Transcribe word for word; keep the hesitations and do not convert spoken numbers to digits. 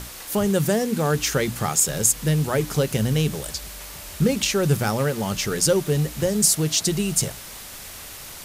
Find the Vanguard tray process, then right-click and enable it. Make sure the Valorant launcher is open, then switch to Detail.